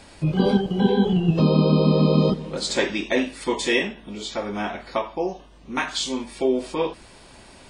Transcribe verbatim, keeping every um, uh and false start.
Let's take the eight foot in and just have him out a couple. Maximum four foot.